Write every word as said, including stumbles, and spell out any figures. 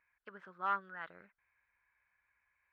It was a long letter.